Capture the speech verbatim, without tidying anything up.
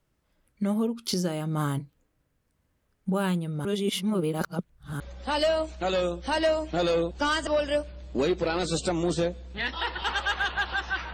noho rukukiza yamani bwanyuma रोजिश hello hello hello hello कहाँ से बोल रहे हो? वही पुराना सिस्टम मुंह से